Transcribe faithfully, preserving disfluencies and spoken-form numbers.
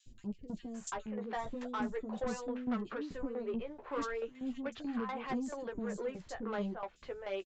I confess I recoiled from pursuing the inquiry which I had deliberately set myself to make.